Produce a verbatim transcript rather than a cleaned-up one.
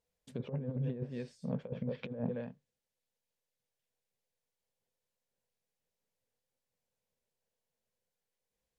بتروح للجي اس، ما فيهاش مشكلة يعني.